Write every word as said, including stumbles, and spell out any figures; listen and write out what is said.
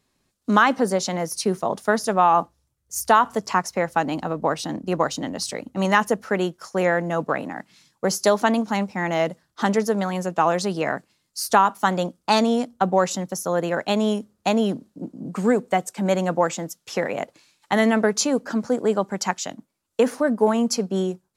My position is twofold. First of all, stop the taxpayer funding of abortion, the abortion industry. I mean, that's a pretty clear no-brainer. We're still funding Planned Parenthood, hundreds of millions of dollars a year. Stop funding any abortion facility or any, any group that's committing abortions, period. And then number two, complete legal protection. If we're going to be